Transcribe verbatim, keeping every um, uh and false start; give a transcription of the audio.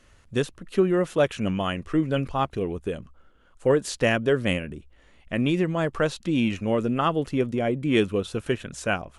This peculiar reflection of mine proved unpopular with them, for it stabbed their vanity, and neither my prestige nor the novelty of the ideas was sufficient salve.